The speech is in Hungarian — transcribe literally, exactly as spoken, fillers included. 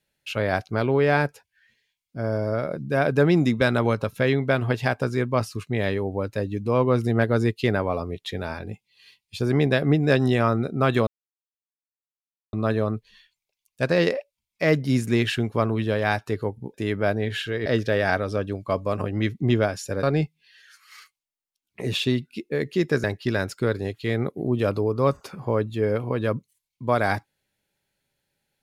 saját melóját, de, de mindig benne volt a fejünkben, hogy hát azért basszus, milyen jó volt együtt dolgozni, meg azért kéne valamit csinálni. És azért minden, mindannyian nagyon nagyon, tehát egy, egy ízlésünk van úgy a játékok tében, és egyre jár az agyunk abban, hogy mi, mivel szeretni. És így kétezer-kilenc környékén úgy adódott, hogy, hogy a barátom